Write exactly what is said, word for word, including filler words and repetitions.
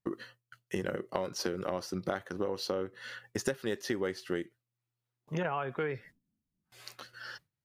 you know, answer and ask them back as well. So it's definitely a two-way street. Yeah, I agree.